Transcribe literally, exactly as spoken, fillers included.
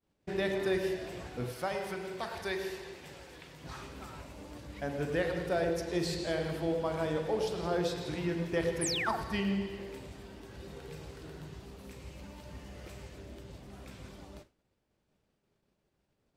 dertig vijfentachtig. En de derde tijd is er voor Marije Oosterhuis, drieëndertig achttien.